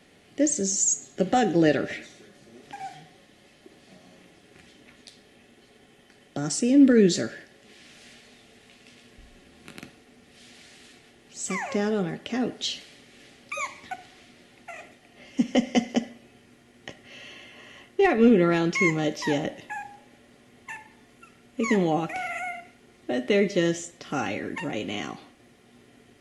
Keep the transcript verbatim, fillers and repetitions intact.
This is the bug litter. Bossy and Bruiser. Sucked out on our couch. They aren't moving around too much yet. They can walk, but they're just tired right now.